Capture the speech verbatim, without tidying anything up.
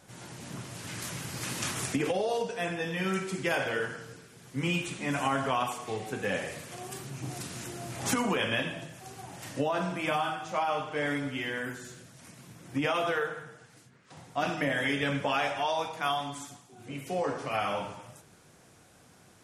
The old and the new together meet in our gospel today. Two women, one beyond childbearing years, the other unmarried and by all accounts before child